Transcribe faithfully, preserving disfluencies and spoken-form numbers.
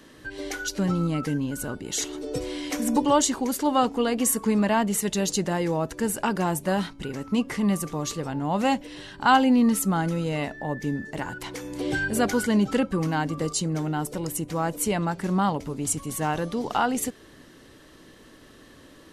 što ni njega nije zaobišlo. Zbog loših uslova, kolege sa kojima radi sve češće daju otkaz, a gazda, privatnik, ne zapošljava nove, ali ni ne smanjuje obim rada. Zaposleni trpe u nadi da će im novonastala situacija makar malo povisiti zaradu, ali se